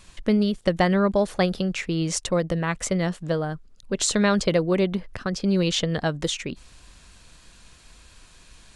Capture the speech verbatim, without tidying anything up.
beneath the venerable flanking trees toward the Maxineff villa, which surmounted a wooded continuation of the street.